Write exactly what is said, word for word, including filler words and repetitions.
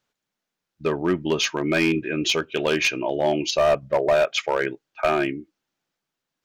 The rublius remained in circulation alongside the lats for a time.